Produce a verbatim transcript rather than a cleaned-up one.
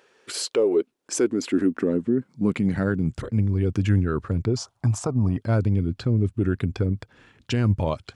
"Stow it," said Mister Hoopdriver, looking hard and threateningly at the junior apprentice, and suddenly adding in a tone of bitter contempt, "Jam pot."